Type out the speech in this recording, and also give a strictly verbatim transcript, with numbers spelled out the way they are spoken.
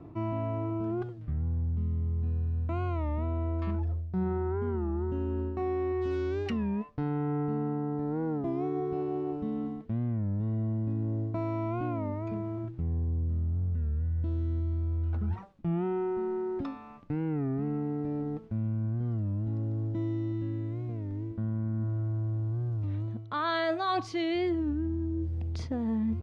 I long to touch